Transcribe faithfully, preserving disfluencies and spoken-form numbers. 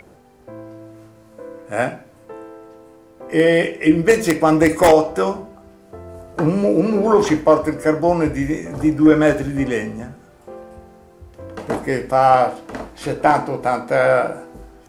Eh? E invece quando è cotto un, un mulo ci porta il carbone di, di due metri di legna, perché fa settanta ottanta